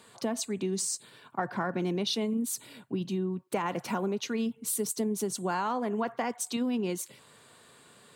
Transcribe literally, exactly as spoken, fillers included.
us reduce our carbon emissions. We do data telemetry systems as well. And what that's doing is